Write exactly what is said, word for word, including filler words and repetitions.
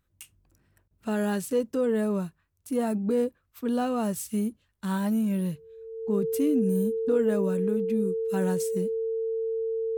Fèrèsé tó rẹwà tí a gbé fúláwà sí àárín rẹ̀ kò tíì ní tó rẹwà lójú fèrèsé.